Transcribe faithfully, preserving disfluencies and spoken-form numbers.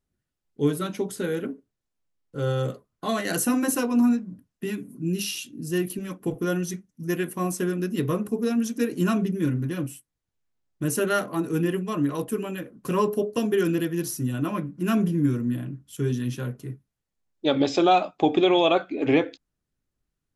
O yüzden çok severim. Ee, Ama ya sen mesela bana hani bir niş zevkim yok, popüler müzikleri falan seviyorum dedi ya. Ben popüler müzikleri inan bilmiyorum, biliyor musun? Mesela hani önerim var mı? Atıyorum hani Kral Pop'tan bile önerebilirsin yani, ama inan bilmiyorum yani söyleyeceğin şarkıyı. Ya mesela popüler olarak rap